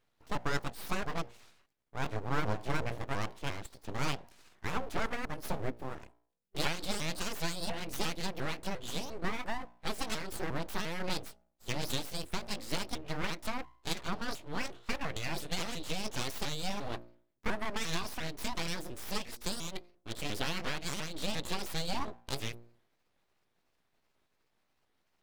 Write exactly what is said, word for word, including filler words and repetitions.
Department seven. Roger, Roger, German for broadcast tonight. I'm Joe Robinson reporting. The I G H S A Executive Director Gene Bravo has announced her retirement. He was U C Fund Executive Director in almost one hundred years of the I G H S A U. Bravo was also in two thousand sixteen, which was all about the I G H S A U as a